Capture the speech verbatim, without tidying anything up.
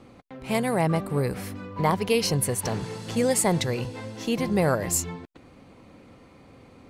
panoramic roof, navigation system, keyless entry, heated mirrors.